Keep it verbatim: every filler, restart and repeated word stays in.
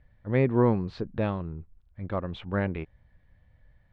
I made Rome sit down and got him some brandy.